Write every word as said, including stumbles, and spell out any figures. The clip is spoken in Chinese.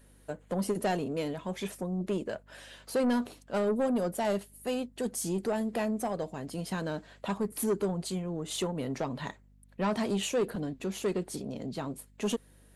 东西在里面，然后是封闭的。所以呢呃，蜗牛在非就极端干燥的环境下呢，它会自动进入休眠状态，然后它一睡可能就睡个几年这样子，就是